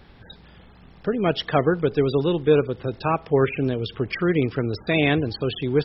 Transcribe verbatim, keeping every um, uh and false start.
pretty much covered, but there was a little bit of a, the top portion that was protruding from the sand, and so she whisked